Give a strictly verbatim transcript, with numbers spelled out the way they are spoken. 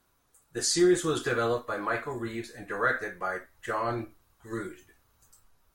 The series was developed by Michael Reaves and directed by Jon Grud.